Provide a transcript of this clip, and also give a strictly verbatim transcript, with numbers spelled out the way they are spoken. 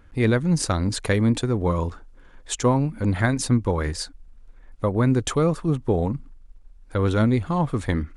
The eleven sons came into the world, strong and handsome boys. But when the twelfth was born, there was only half of him